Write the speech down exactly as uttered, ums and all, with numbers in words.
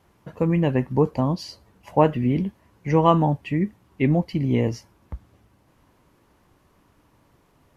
Commune avec Bottens, Froideville, Jorat-Menthue et Montiliez.